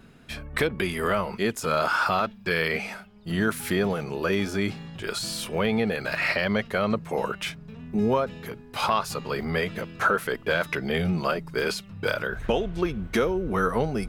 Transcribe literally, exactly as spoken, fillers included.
Could be your own. It's a hot day. You're feeling lazy, just swinging in a hammock on the porch. What could possibly make a perfect afternoon like this better? Boldly go where only